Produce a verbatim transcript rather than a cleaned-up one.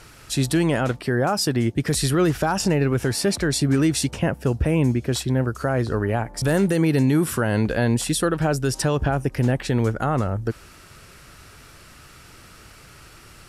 She's doing it out of curiosity because she's really fascinated with her sister. She believes she can't feel pain because she never cries or reacts. Then they meet a new friend, and she sort of has this telepathic connection with Anna. The